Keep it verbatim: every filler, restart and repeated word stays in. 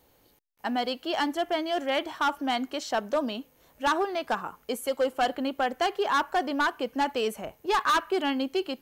अमेरिकी entrepreneur red Hoffmann के शब्दों में राहुल ने कहा, इससे कोई फर्क नहीं पड़ता कि आपका दिमाग कितना तेज है या आपकी रणनीति कितनी